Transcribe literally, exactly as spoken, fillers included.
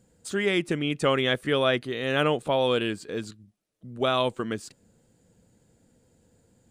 three A to me, Tony, I feel like, and I don't follow it as, as well from a